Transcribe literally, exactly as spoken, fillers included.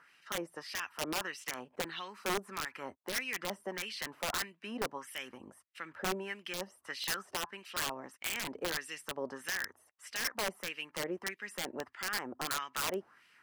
Place to shop for Mother's Day, then Whole Foods Market. They're your destination for unbeatable savings. From premium gifts to show-stopping flowers and irresistible desserts. Start by saving thirty-three percent with Prime on all body